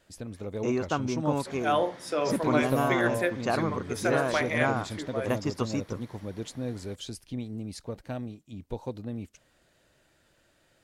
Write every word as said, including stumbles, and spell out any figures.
ellos también como que se ponían a escucharme porque era, era, era chistosito.